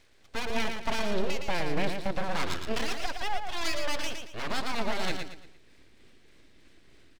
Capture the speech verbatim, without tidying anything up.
Penetralita en este programa.